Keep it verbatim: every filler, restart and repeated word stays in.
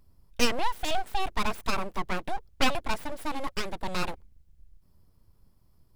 ఆమె ఫిల్మ్ఫేర్ పురస్కారంతో పాటు పలు ప్రశంసలను అందుకున్నారు.